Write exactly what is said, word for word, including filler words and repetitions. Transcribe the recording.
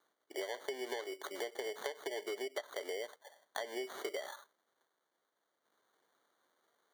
Les renseignements les plus intéressants seront donnés par sa mère, Agnès Sédar.